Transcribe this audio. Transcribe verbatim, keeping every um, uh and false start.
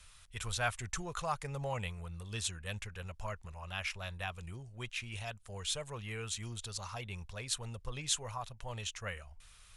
It was after two o'clock in the morning when the Lizard entered an apartment on Ashland Avenue, which he had for several years used as a hiding place when the police were hot upon his trail.